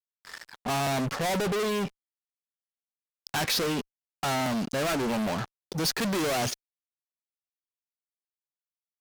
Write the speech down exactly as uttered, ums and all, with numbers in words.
Um, probably, actually, um, there might be one more. This could be the last